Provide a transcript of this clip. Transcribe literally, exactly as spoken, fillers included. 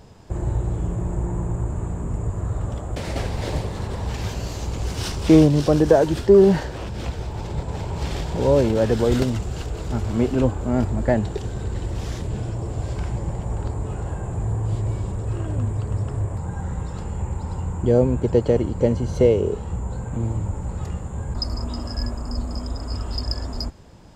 Okay, ni pun dedak kita. Oi, ada boiling. Ha, ambil dulu. Ha, makan. Jom kita cari ikan sisek. Hmm.